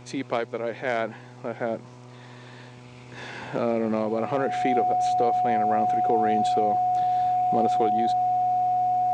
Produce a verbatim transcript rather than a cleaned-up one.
T-pipe that I had. I had, I don't know, about a hundred feet of that stuff laying around three quarter inch, so might as well use